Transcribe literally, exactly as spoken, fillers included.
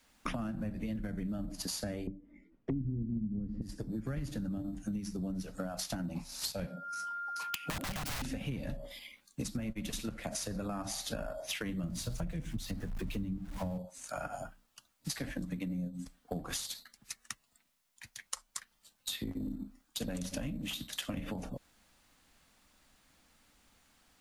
client maybe at the end of every month to say, these are all the invoices that we've raised in the month, and these are the ones that are outstanding. So what we do for here is maybe just look at, say, the last uh, three months. So if I go from, say, the beginning of, uh, let's go from the beginning of August to today's date, which is the twenty-fourth of